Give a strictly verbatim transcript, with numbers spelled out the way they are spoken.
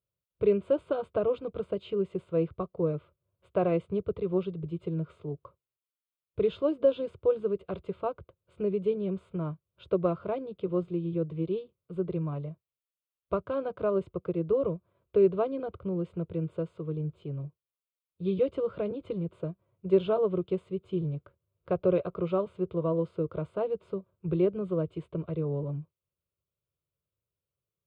Принцесса осторожно просочилась из своих покоев, стараясь не потревожить бдительных слуг. Пришлось даже использовать артефакт с наведением сна, чтобы охранники возле ее дверей задремали. Пока она кралась по коридору, то едва не наткнулась на принцессу Валентину. Ее телохранительница держала в руке светильник, который окружал светловолосую красавицу бледно-золотистым ореолом.